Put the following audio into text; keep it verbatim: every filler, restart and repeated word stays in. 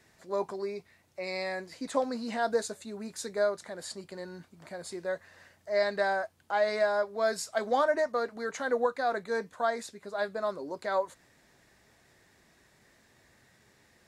locally, and he told me he had this a few weeks ago. It's kind of sneaking in. You can kind of see it there. And uh, I uh, was I wanted it, but we were trying to work out a good price because I've been on the lookout.